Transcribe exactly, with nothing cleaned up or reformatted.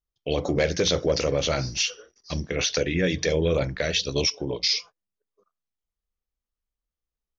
La coberta és a quatre vessants, amb cresteria i teula d'encaix de dos colors.